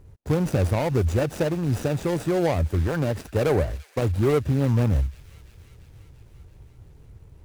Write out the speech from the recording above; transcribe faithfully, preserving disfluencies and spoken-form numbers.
Tim's has all the jet-setting essentials you'll want for your next getaway, like European linen,